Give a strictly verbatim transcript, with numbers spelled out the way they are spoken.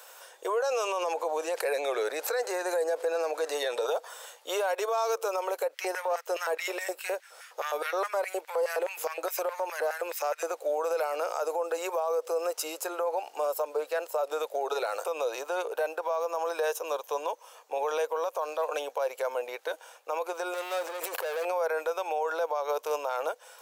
ഇവിടെ നിന്ന് നമുക്ക് പുതിയ കിഴങ്ങുകൾ വരും. ഇത്രയും ചെയ്ത് കഴിഞ്ഞാൽ പിന്നെ നമുക്ക് ചെയ്യേണ്ടത് ഈ അടിഭാഗത്ത് നമ്മൾ കട്ട് ചെയ്ത ഭാഗത്ത് നിന്ന് അടിയിലേക്ക് വെള്ളം ഇറങ്ങിപ്പോയാലും ഫംഗസ് രോഗം വരാനും സാധ്യത കൂടുതലാണ്. അതുകൊണ്ട് ഈ ഭാഗത്ത് നിന്ന് ചീച്ചൽ രോഗം സംഭവിക്കാൻ സാധ്യത കൂടുതലാണ്. ഇത് രണ്ട് ഭാഗം നമ്മൾ ലേശം നിർത്തുന്നു മുകളിലേക്കുള്ള തൊണ്ട ഉണങ്ങിപ്പായിരിക്കാൻ വേണ്ടിയിട്ട്. നമുക്കിതിൽ നിന്ന് ഇതിലേക്ക് കിഴങ്ങ് വരേണ്ടത് മുകളിലെ ഭാഗത്ത് നിന്നാണ്.